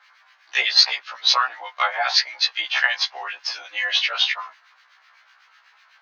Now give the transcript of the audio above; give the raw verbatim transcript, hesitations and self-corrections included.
They escape from Zarniwoop by asking to be transported to the nearest restaurant.